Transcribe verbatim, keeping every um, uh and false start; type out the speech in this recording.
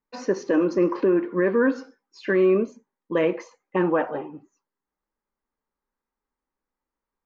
systems include rivers, streams, lakes, and wetlands.